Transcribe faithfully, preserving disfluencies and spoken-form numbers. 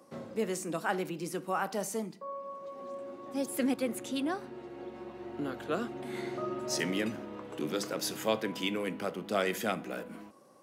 Wir wissen doch alle, wie diese Poatas sind. Willst du mit ins Kino? Na klar. Simeon, du wirst ab sofort im Kino in Patutai fernbleiben.